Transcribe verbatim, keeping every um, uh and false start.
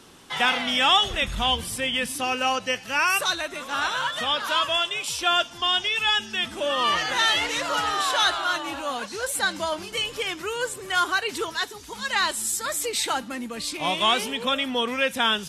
در میان کاسه سالاد غم سالاد غم تا توانی شادمانی رنده کن. رنده کنم شادمانی رو. دوستان با امید اینکه امروز ناهار جمعتون پر از سس شادمانی باشه آغاز میکنیم مرور طنز